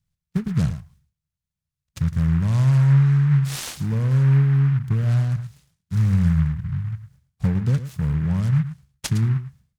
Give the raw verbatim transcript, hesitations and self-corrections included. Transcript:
Where'd it go? Take a long, slow breath in. Hold it for one, two,